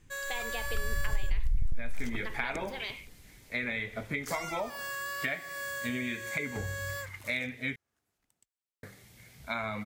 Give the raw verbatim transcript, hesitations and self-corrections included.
แฟนแกเป็นอะไรนะ That's gonna be a paddle and a a ping pong ball, okay? And you need a table and if, um